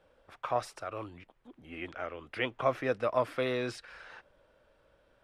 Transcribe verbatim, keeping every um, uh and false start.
Of course, I don't. I don't drink coffee at the office.